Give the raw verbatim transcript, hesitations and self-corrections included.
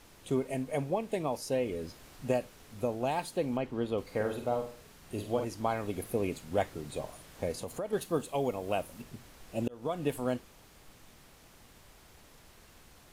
to it. And, and one thing I'll say is that the last thing Mike Rizzo cares about is what his minor league affiliates' records are. Okay, so Fredericksburg's oh and eleven, and their run differential